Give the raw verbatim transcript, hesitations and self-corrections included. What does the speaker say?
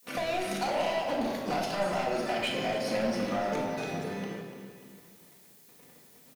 Last time I was actually at Zanzibar.